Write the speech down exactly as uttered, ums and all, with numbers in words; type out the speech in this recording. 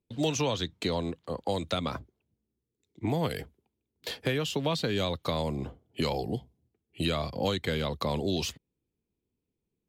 Mun suosikki on, on tämä. Moi. Hei, jos sun vasen jalka on joulu ja oikea jalka on uusi